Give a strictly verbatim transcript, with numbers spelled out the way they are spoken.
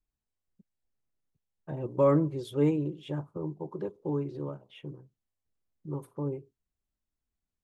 É, Born This Way já foi um pouco depois, eu acho, né? Não foi?